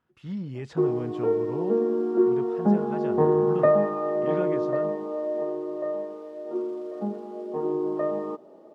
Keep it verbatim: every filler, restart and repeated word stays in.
비예찬 의원 쪽으로 오히려 판세가 가지 않을까. 물론 일각에서는